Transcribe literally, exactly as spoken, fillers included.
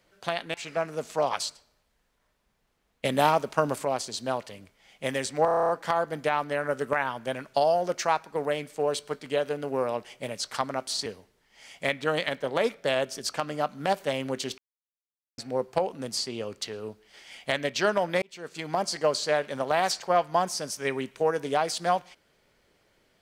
plant nurtured under the frost. And now the permafrost is melting. And there's more carbon down there under the ground than in all the tropical rainforests put together in the world, and it's coming up C O two. And during, at the lake beds, it's coming up methane, which is more potent than C O two. And the journal Nature a few months ago said in the last twelve months since they reported the ice melt,